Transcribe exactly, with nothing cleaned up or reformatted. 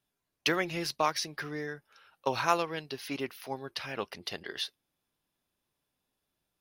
During his boxing career, O'Halloran defeated former title contenders.